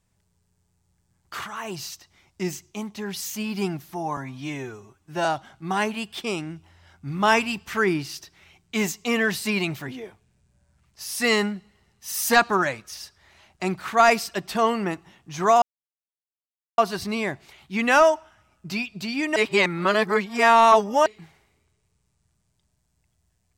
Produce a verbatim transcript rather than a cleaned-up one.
Christ is interceding for you. The mighty King, mighty priest is interceding for you. Sin separates, and Christ's atonement draws us near. You know, do, do you know him?